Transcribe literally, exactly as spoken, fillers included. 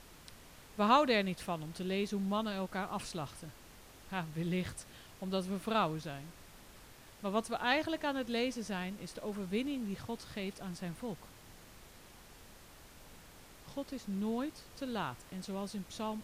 We houden er niet van om te lezen hoe mannen elkaar afslachten. Ja, wellicht omdat we vrouwen zijn. Maar wat we eigenlijk aan het lezen zijn, is de overwinning die God geeft aan zijn volk. God is nooit te laat en zoals in Psalm